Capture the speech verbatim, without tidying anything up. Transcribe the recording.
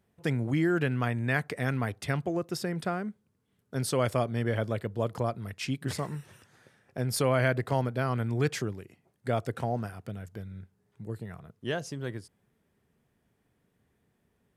something weird in my neck and my temple at the same time. And so I thought maybe I had like a blood clot in my cheek or something. And so I had to calm it down and literally got the Calm app, and I've been working on it. Yeah, it seems like it's